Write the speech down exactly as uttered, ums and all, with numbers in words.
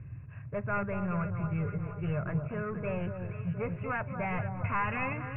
That's all they know what to do. You know, until they disrupt that pattern,